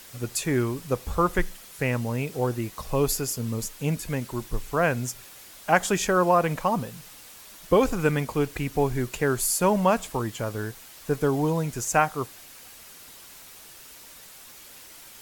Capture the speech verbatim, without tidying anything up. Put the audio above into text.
The two, the perfect family or the closest and most intimate group of friends, actually share a lot in common. Both of them include people who care so much for each other that they're willing to sacrifice